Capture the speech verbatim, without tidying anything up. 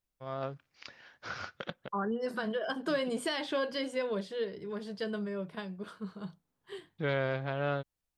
啊，哦，你反正嗯，对你现在说这些，我是我是真的没有看过。对，反正。